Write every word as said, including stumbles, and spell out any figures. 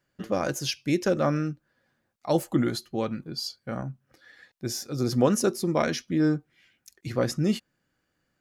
war, als es später dann aufgelöst worden ist, ja. Das also, das Monster zum Beispiel, ich weiß nicht